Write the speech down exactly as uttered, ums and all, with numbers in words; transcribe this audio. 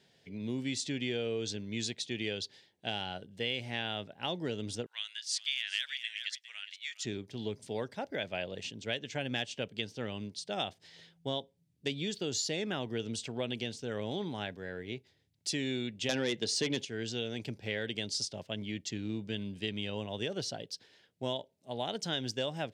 movie studios and music studios, uh, they have algorithms that run that scan everything that gets put onto YouTube to look for copyright violations, right? They're trying to match it up against their own stuff. Well, they use those same algorithms to run against their own library to generate the signatures that are then compared against the stuff on YouTube and Vimeo and all the other sites. Well, a lot of times they'll have